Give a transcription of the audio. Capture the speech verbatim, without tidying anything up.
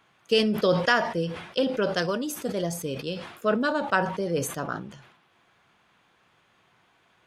Kento Tate, el protagonista de la serie, formaba parte de esta banda.